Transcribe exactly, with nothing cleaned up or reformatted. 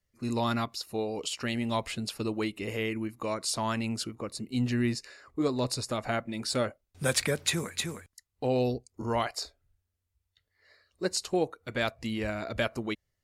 lineups for streaming options for the week ahead. We've got signings. We've got some injuries. We've got lots of stuff happening. So let's get to it. To it. All right. Let's talk about the uh, about the week.